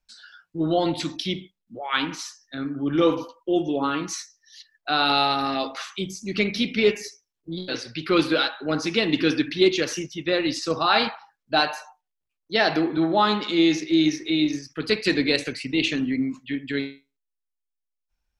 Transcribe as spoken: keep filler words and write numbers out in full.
who want to keep wines and who love old wines, uh, it's, you can keep it years because the, once again, because the pH acidity there is so high that, yeah, the, the wine is, is, is protected against oxidation during, during